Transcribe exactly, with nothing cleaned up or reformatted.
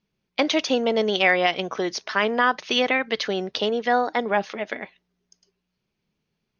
Entertainment in the area includes Pine Knob Theatre between Caneyville and Rough River.